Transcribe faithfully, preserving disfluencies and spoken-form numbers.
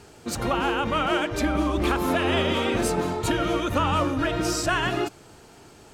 Glamour to cafes, to the Ritz and